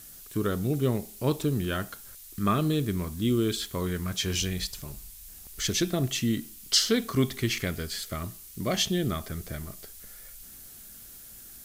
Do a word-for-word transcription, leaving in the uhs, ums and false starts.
które mówią o tym, jak mamy wymodliły swoje macierzyństwo. Przeczytam Ci trzy krótkie świadectwa właśnie na ten temat.